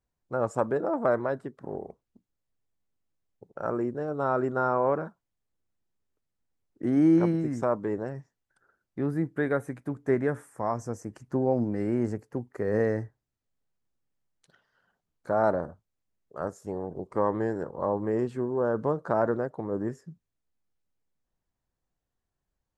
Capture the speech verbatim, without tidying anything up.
Não, saber não vai, mas tipo, ali, né? Na, ali na hora, acaba tem que E, saber, né? e os empregos assim que tu teria fácil, assim, que tu almeja, que tu quer. Cara, assim, o que eu alme- almejo é bancário, né? Como eu disse.